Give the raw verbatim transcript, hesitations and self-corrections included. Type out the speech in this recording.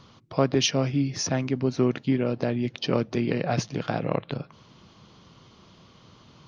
پادشاهی سنگ بزرگی را در یک جادهی اصلی قرار داد.